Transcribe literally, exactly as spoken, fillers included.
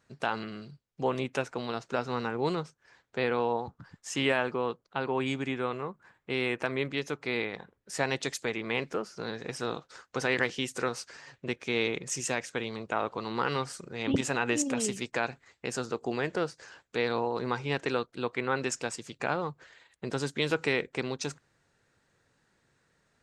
tan bonitas como las plasman algunos, pero sí algo, algo híbrido, ¿no? Eh, también pienso que se han hecho experimentos, eh, eso, pues hay registros de que sí se ha experimentado con humanos, eh, empiezan a Sí. desclasificar esos documentos, pero imagínate lo, lo que no han desclasificado. Entonces pienso que, que muchas